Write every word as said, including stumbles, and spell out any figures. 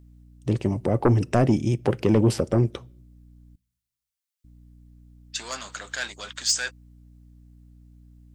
del que me pueda comentar y, y por qué le gusta tanto. Sí, bueno, creo que al igual que usted,